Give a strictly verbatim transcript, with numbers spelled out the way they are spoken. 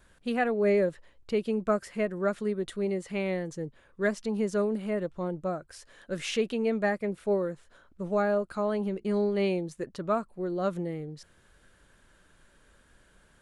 He had a way of taking Buck's head roughly between his hands and resting his own head upon Buck's, of shaking him back and forth, the while calling him ill names that to Buck were love names.